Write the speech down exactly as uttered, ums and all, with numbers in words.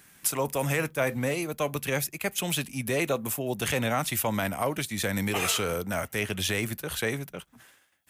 Ze loopt al een hele tijd mee wat dat betreft. Ik heb soms het idee dat bijvoorbeeld de generatie van mijn ouders... die zijn inmiddels uh, nou, tegen de zeventig, zeventig...